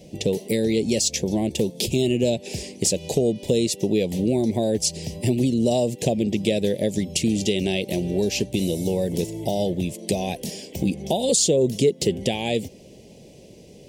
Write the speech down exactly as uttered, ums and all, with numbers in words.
area. Yes, Toronto, Canada is a cold place, but we have warm hearts, and we love coming together every Tuesday night and worshiping the Lord with all we've got. We also get to dive